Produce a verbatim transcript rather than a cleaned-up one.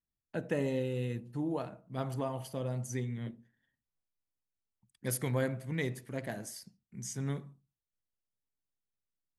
Até tua, vamos lá a um restaurantezinho. Esse comboio é muito bonito, por acaso. Se não...